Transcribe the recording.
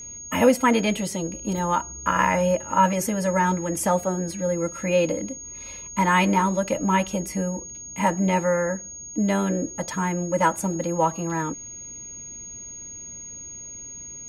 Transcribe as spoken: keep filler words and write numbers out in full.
I always find it interesting. You know, I obviously was around when cell phones really were created. And I now look at my kids who have never known a time without somebody walking around.